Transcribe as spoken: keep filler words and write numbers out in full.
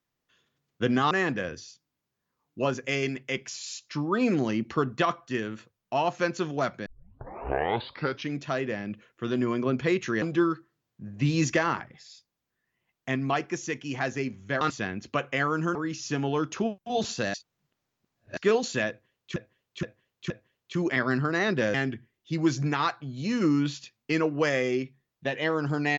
The non-Hernandez was an extremely productive offensive weapon, cross-catching tight end for the New England Patriots under these guys. And Mike Gesicki has a very sense, but Aaron Hernandez similar tool set, skill set to, to, to, to Aaron Hernandez. And he was not used in a way that Aaron Hernandez